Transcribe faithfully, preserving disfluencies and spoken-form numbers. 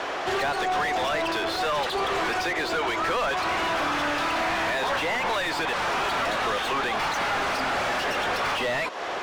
got the green light to sell the tickets that we could as Jang lays it in after eluding Jang.